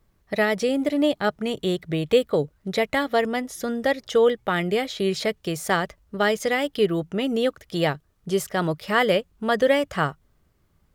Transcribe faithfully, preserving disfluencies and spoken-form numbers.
राजेंद्र ने अपने एक बेटे को जटावर्मन सुंदर चोल पांड्या शीर्षक के साथ वाइसराय के रूप में नियुक्त किया, जिसका मुख्यालय मदुरै था।